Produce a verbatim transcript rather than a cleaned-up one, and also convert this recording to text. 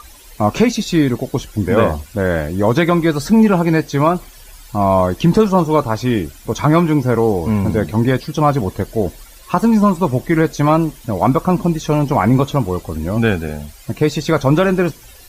어, 케이씨씨를 꼽고 싶은데요. 네. 네. 어제 경기에서 승리를 하긴 했지만, 어, 김태수 선수가 다시 또 장염 증세로 음. 현재 경기에 출전하지 못했고, 하승진 선수도 복귀를 했지만 완벽한 컨디션은 좀 아닌 것처럼 보였거든요. 네네. 케이씨씨가 전자랜드를